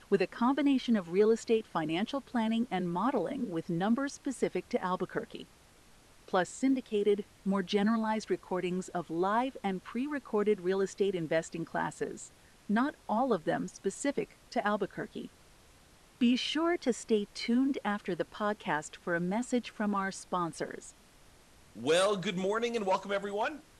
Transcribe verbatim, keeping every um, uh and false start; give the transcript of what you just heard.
with a combination of real estate financial planning and modeling with numbers specific to Albuquerque, plus syndicated, more generalized recordings of live and pre-recorded real estate investing classes, not all of them specific to Albuquerque. Be sure to stay tuned after the podcast for a message from our sponsors. Well, good morning and welcome everyone.